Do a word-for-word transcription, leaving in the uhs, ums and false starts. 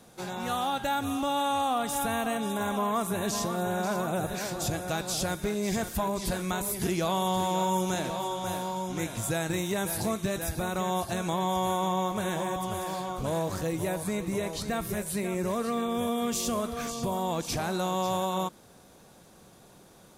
یادم باش سر نماز شب چقدر شبیه فاطمه از قیامت میگذری از خودت برا امامت. کاخ یزید یک دفعه زیر و رو شد با کلام.